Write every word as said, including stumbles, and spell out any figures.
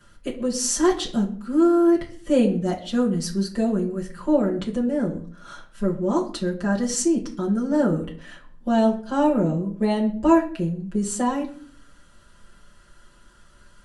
It was such a good thing that Jonas was going with corn to the mill, for Walter got a seat on the load, while Caro ran barking beside